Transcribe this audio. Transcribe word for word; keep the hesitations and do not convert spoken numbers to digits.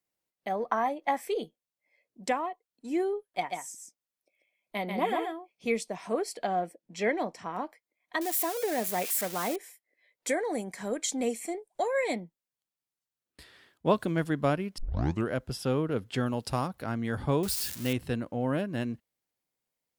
L I F E dot U S. And, and now, now, here's the host of Journal Talk and the founder of Write for Life, journaling coach Nathan Oren. Welcome, everybody, to another episode of Journal Talk. I'm your host, Nathan Oren, and